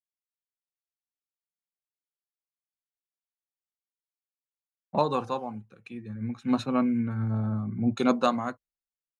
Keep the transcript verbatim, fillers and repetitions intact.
أقدر طبعًا بالتأكيد، يعني ممكن مثلًا آه، ممكن أبدأ معاك